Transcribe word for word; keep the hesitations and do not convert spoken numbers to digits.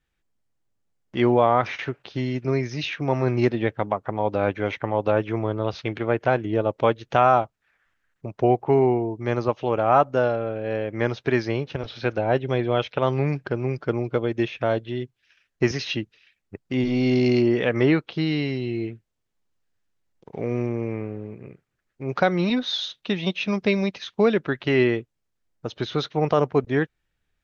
Eu acho que não existe uma maneira de acabar com a maldade. Eu acho que a maldade humana ela sempre vai estar ali. Ela pode estar um pouco menos aflorada, é, menos presente na sociedade, mas eu acho que ela nunca, nunca, nunca vai deixar de existir. E é meio que um, um caminho que a gente não tem muita escolha, porque as pessoas que vão estar no poder